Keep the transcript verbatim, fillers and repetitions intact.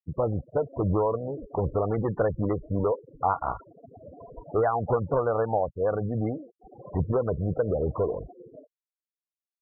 quasi sette giorni con solamente tre chili A A e ha un controller remoto R G B che ti permette di cambiare il colore.